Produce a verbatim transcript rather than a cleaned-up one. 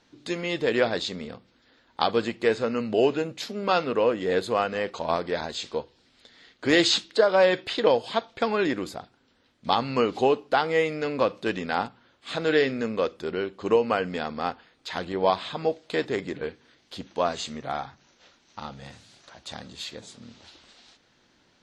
뜸이 되려 하시며 아버지께서는 모든 충만으로 예수 안에 거하게 하시고 그의 십자가의 피로 화평을 이루사 만물 곧 땅에 있는 것들이나 하늘에 있는 것들을 그로 말미암아 자기와 화목해 되기를 기뻐하심이라. 아멘. 같이 앉으시겠습니다.